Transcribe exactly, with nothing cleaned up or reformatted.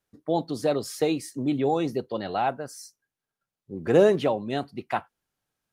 vírgula zero seis milhões de toneladas, um grande aumento de